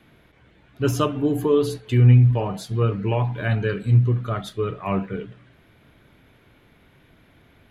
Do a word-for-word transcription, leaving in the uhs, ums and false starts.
The subwoofer's tuning ports were blocked and their input cards were altered.